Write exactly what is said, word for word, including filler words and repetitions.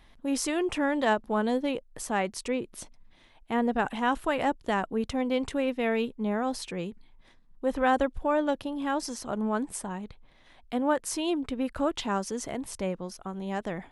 We soon turned up one of the side streets, and about halfway up that we turned into a very narrow street, with rather poor-looking houses on one side, and what seemed to be coach houses and stables on the other.